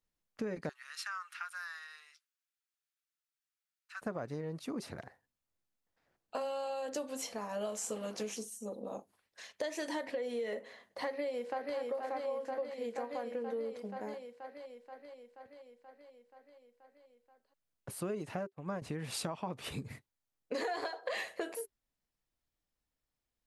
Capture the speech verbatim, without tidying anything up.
对，感觉像他在他在把这些人救起来。呃，救不起来了，死了就是死了。但是他可以，他可以发这发这发这可以召唤更多的同伴。所以他的同伴其实是消耗品。他自